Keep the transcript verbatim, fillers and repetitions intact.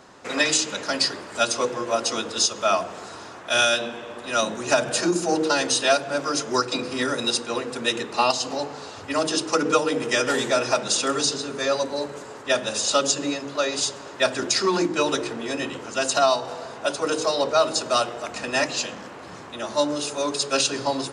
A nation, a country. That's what we're that's what this is about. And you know, we have two full-time staff members working here in this building to make it possible. You don't just put a building together, you got to have the services available, you have the subsidy in place, you have to truly build a community, because that's how, that's what it's all about. It's about a connection. You know, homeless folks, especially homeless